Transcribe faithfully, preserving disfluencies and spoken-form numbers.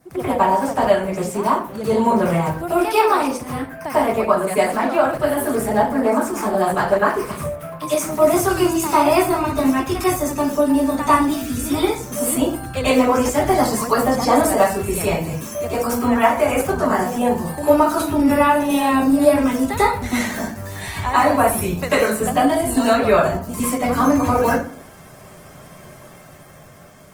preparados para la universidad y el mundo real. ¿Por qué, maestra? Para que cuando seas mayor puedas solucionar problemas usando las matemáticas. ¿Es por eso que mis tareas de matemáticas se están poniendo tan difíciles? Sí, el memorizarte las respuestas ya no será suficiente. Y acostumbrarte a esto tomará tiempo. ¿Cómo acostumbrarme a mi hermanita? Algo así, pero los estándares no lloran. Y si se te come mejor,